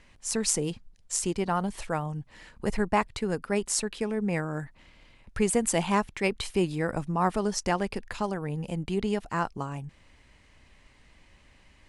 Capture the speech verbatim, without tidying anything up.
Circe, seated on a throne, with her back to a great circular mirror, presents a half-draped figure of marvelous delicate coloring and beauty of outline.